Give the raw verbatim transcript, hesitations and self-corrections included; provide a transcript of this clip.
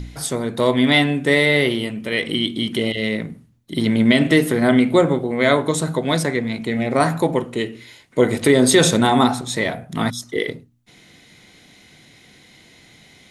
sobre todo mi mente y, entre, y, y que y mi mente frenar mi cuerpo, porque hago cosas como esa que me, que me rasco porque, porque estoy ansioso, nada más. O sea, no es que...